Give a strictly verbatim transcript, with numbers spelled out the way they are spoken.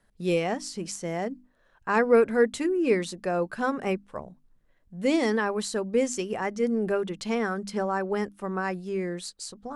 "Yes," he said. "I wrote her two years ago come April. Then I was so busy I didn't go to town till I went for my year's supply."